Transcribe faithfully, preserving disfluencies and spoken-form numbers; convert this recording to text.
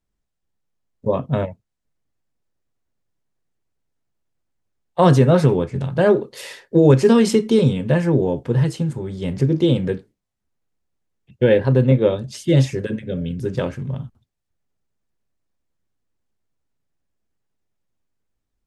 我嗯。哦，剪刀手我知道，但是我我知道一些电影，但是我不太清楚演这个电影的，对，他的那个现实的那个名字叫什么？